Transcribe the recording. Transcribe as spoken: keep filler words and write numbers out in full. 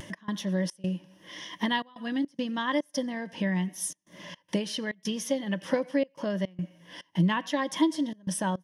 controversy. And I want women to be modest in their appearance. They should wear decent and appropriate clothing and not draw attention to themselves